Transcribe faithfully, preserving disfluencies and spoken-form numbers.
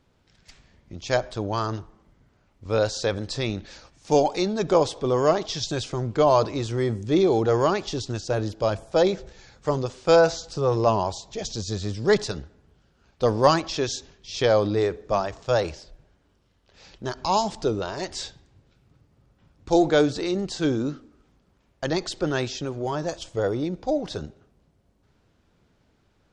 In chapter one, verse seventeen, for in the gospel a righteousness from God is revealed, a righteousness that is by faith from the first to the last, just as it is written, the righteous shall live by faith. Now after that, Paul goes into an explanation of why that's very important.